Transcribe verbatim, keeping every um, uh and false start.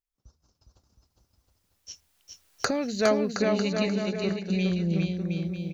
как зовут президента туркмении